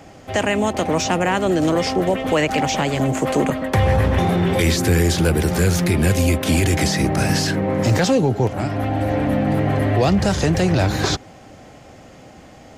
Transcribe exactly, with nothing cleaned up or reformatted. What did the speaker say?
Terremotos los habrá, donde no los hubo puede que los haya en un futuro. Esta es la verdad que nadie quiere que sepas. En caso de que ocurra, ¿cuánta gente hay en la